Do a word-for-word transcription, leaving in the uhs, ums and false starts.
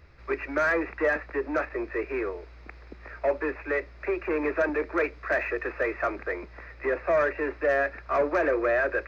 which Mao's death did nothing to heal. Obviously, Peking is under great pressure to say something. The authorities there are well aware that